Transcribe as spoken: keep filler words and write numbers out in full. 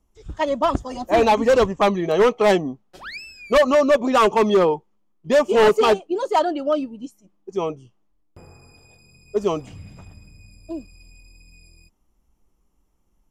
Can you bounce for your time? Hey, now we head of the family now. You won't try me. No, no, no, bring down, come here. They you, know say, you know, say I don't want you with this thing. What you want to do? What you want to do? Mm.